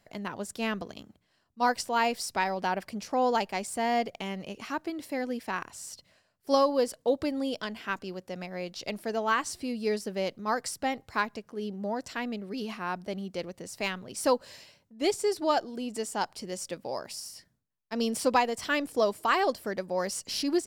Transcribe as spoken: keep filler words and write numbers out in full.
and that was gambling. Mark's life spiraled out of control, like I said, and it happened fairly fast. Flo was openly unhappy with the marriage, and for the last few years of it, Mark spent practically more time in rehab than he did with his family. So this is what leads us up to this divorce. I mean, so by the time Flo filed for divorce, she was